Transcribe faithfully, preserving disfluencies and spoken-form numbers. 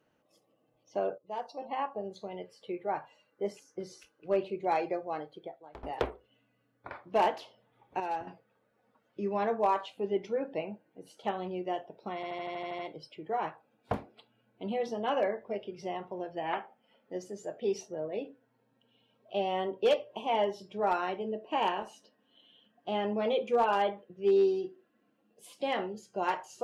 So that's what happens when it's too dry. This is way too dry. You don't want it to get like that. But uh, you want to watch for the drooping. It's telling you that the plant is too dry. And here's another quick example of that. This is a peace lily. And it has dried in the past. And when it dried, the stems got